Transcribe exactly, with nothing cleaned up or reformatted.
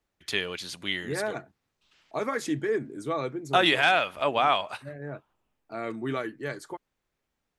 too, which is weird. Yeah, but... I've actually been as well. I've been to. Oh, you have? Oh, wow. Yeah, yeah. Um, we like, yeah, it's quite